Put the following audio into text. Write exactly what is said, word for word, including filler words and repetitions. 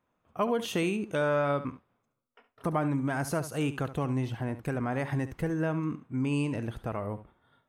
اول شيء طبعا مع اساس اي كرتون نيجي حنتكلم عليه، حنتكلم مين اللي اخترعه.